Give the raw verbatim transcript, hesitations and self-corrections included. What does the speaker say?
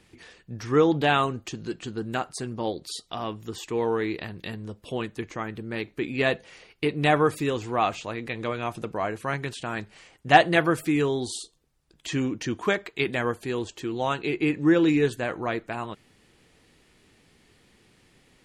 drill down to the to the nuts and bolts of the story and, and the point they're trying to make, but yet it never feels rushed. Like, again, going off of The Bride of Frankenstein, that never feels too too quick. It never feels too long. It, it really is that right balance.